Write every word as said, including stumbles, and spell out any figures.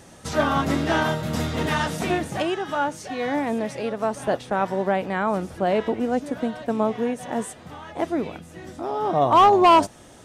There's eight of us here, and there's eight of us that travel right now and play, but we like to think of the Mowglis as everyone. Oh. All lost.